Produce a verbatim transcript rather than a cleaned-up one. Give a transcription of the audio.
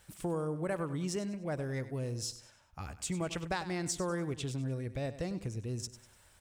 for whatever reason, whether it was uh, too much of a Batman story, which isn't really a bad thing because it is